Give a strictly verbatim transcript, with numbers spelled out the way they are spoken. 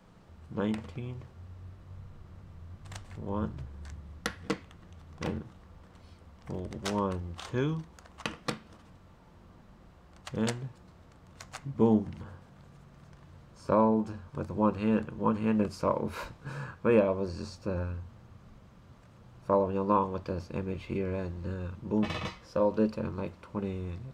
nineteen, one, and one, two, and boom. Solved with one hand, one-handed solve. But yeah, I was just uh, following along with this image here, and uh, boom, solved it in like twenty